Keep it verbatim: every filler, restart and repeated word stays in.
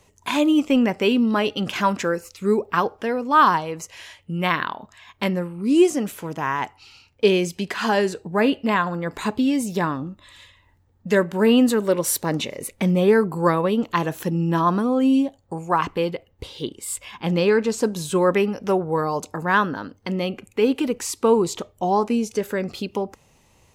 anything that they might encounter throughout their lives now. And the reason for that is because right now, when your puppy is young, their brains are little sponges and they are growing at a phenomenally rapid pace, and they are just absorbing the world around them. And they, they get exposed to all these different people,